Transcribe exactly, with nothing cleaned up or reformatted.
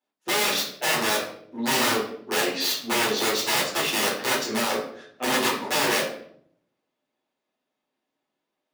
First ever real race was us fishing at Portimao, and we did quite